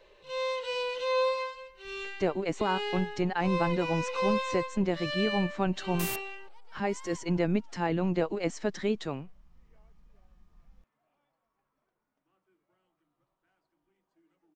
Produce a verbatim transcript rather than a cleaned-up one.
der U S A und den Einwanderungsgrundsätzen der Regierung von Trump, heißt es in der Mitteilung der U S-Vertretung.